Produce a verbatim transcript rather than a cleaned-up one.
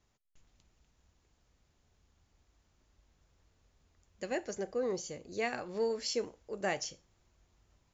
давай познакомимся я в общем удачи